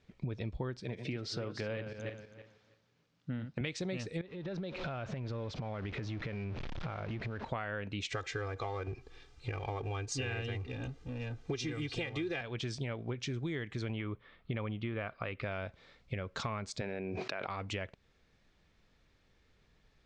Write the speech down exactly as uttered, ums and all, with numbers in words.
with imports, and it feels so good. It, hmm. it makes it makes yeah. it, it does make uh, things a little smaller because you can uh, you can require and destructure like all in you know all at once. Yeah, and you, yeah, yeah, yeah. Which you, you, you can't do that, which is you know which is weird because when you you know when you do that like uh, you know const and then that object.